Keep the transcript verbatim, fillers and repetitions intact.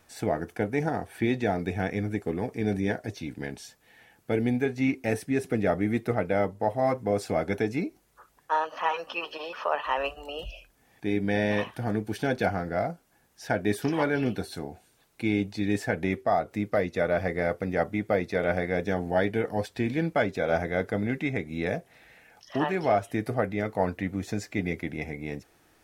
ਸਵਾਗਤ ਕਰਦੇ ਹਾਂ। ਫਿਰ ਜਾਣਦੇ ਹਾਂ ਇਹਨਾਂ ਦੇ ਕੋਲੋਂ ਇਹਨਾਂ ਦੀਆਂ achievements. Parminder ji, S B S Punjabi ਵਿੱਚ ਤੁਹਾਡਾ ਬਹੁਤ ਬਹੁਤ ਸਵਾਗਤ ਹੈ ਜੀ। ਥੈਂਕ ਯੂ ਜੀ ਫॉर ਹੈਵਿੰਗ ਮੀ। ਤੇ ਮੈਂ ਤੁਹਾਨੂੰ ਪੁੱਛਣਾ ਚਾਹਾਂਗਾ, ਸਾਡੇ ਸੁਣਨ ਵਾਲਿਆਂ ਨੂੰ ਦੱਸੋ ਕਿ ਜਿਹੜੇ ਸਾਡੇ ਭਾਰਤੀ ਭਾਈਚਾਰਾ ਹੈਗਾ, ਪੰਜਾਬੀ ਭਾਈਚਾਰਾ ਹੈਗਾ ਜਾਂ ਵਾਈਡਰ ਆਸਟ੍ਰੇਲੀਅਨ ਭਾਈਚਾਰਾ ਹੈਗਾ, ਕਮਿਊਨਿਟੀ ਹੈਗੀ ਹੈ, ਉਹਦੇ ਵਾਸਤੇ ਤੁਹਾਡੀਆਂ ਕੰਟਰੀਬਿਊਸ਼ਨਸ ਕਿਹੜੀਆਂ ਕਿਹੜੀਆਂ ਹੈਗੀਆਂ ਜੀ?